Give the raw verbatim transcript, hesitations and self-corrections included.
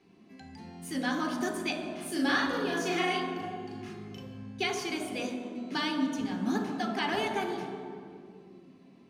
スマホ一つでスマートにお支払い。キャッシュレスで毎日がもっと軽やかに。